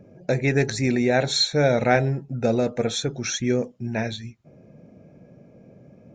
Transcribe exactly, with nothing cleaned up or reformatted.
Hagué d'exiliar-se arran de la persecució nazi.